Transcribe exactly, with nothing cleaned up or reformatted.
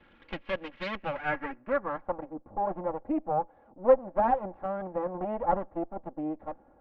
could set an example as a giver, somebody who pours into other people, wouldn't that in turn then lead other people to be